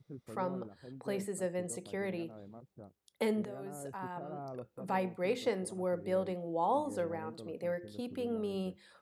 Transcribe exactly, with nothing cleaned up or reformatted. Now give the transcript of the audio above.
from places of insecurity. And those um, vibrations were building walls around me. They were keeping me